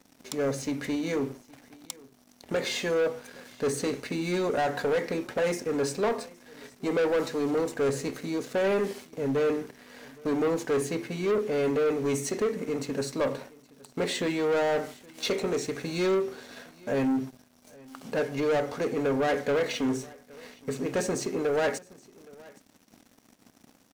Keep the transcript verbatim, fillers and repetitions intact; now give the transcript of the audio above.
your C P U. Make sure the C P U are correctly placed in the slot. You may want to remove the C P U fan and then remove the C P U and then reset it into the slot. Make sure you are checking the C P U and that you are put it in the right directions. If it doesn't sit in the right